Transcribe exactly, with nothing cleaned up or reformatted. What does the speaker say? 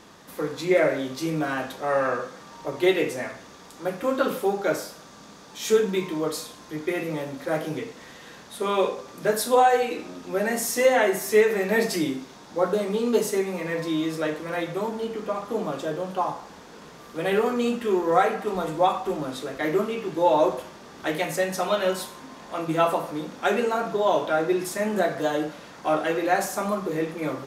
for G R E, GMAT or, or GATE exam, my total focus should be towards preparing and cracking it. So that's why when I say I save energy, what do I mean by saving energy is like when I don't need to talk too much, I don't talk. When I don't need to write too much, walk too much, like I don't need to go out, I can send someone else on behalf of me. I will not go out, I will send that guy or I will ask someone to help me out.